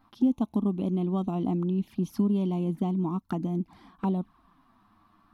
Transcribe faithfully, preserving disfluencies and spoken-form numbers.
تركيا تقر بأن الوضع الأمني في سوريا لا يزال معقداً على